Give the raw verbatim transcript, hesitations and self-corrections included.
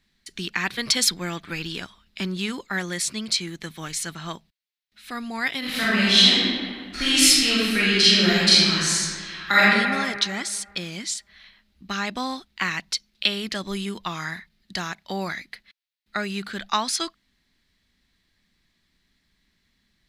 the Adventist World Radio, and you are listening to The Voice of Hope. For more information, please feel free to write to us. Our email address is bible at a w r dot org, or you could also